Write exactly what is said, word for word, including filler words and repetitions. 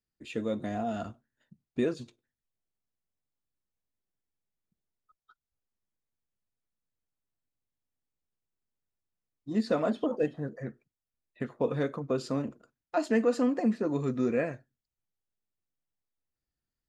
Chegou a ganhar peso? Isso é o mais importante. re- re- reco- Recomposição. Ah, se bem que você não tem muita gordura, é?